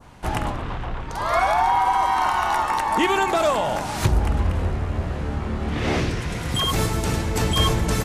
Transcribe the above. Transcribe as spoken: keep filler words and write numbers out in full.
이분은 바로